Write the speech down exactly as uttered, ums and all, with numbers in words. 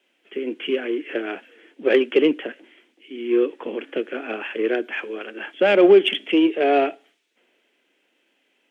intii ay wacyigelinta iyo ka hortaga xayiraadda xawaaladaha saara way jirtay